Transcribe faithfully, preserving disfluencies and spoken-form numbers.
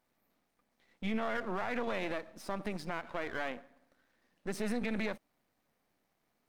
You know right away that something's not quite right. This isn't going to be a